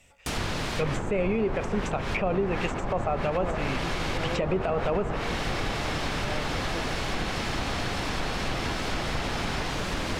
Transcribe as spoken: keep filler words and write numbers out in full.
Comme sérieux, les personnes qui s'en collent de qu'est-ce qui se passe à Ottawa, puis qui habitent à Ottawa, c'est...